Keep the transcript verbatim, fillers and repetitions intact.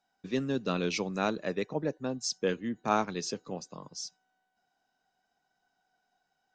Vin dans le journal avait complètement disparu par les circonstances.